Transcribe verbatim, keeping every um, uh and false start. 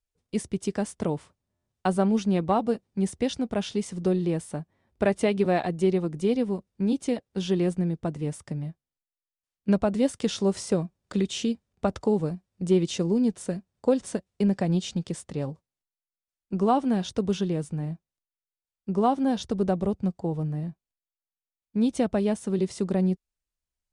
из пяти костров, а замужние бабы неспешно прошлись вдоль леса, протягивая от дерева к дереву нити с железными подвесками. На подвеске шло все – ключи, подковы, девичьи луницы, кольца и наконечники стрел. Главное, чтобы железные. Главное, чтобы добротно кованые. Нити опоясывали всю гранитную